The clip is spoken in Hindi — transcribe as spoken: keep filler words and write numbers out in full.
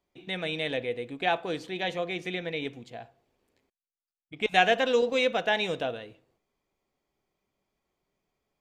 कितने महीने लगे थे, क्योंकि आपको हिस्ट्री का शौक है इसीलिए मैंने ये पूछा, क्योंकि ज़्यादातर लोगों को ये पता नहीं होता भाई।